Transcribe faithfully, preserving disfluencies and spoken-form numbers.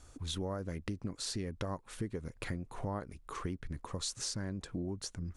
was why they did not see a dark figure that came quietly creeping across the sand towards them.